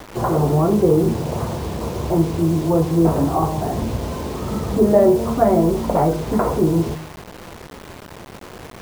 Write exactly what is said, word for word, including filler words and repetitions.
for one day, and he was raised an orphan. He learned French by speaking